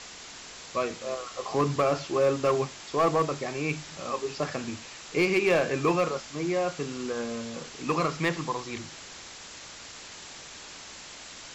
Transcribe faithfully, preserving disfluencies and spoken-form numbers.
طيب آه، خد بقى السؤال دوت سؤال برضك يعني ايه آه، بنسخن بيه. ايه هي اللغة الرسمية في ال- اللغة الرسمية في البرازيل؟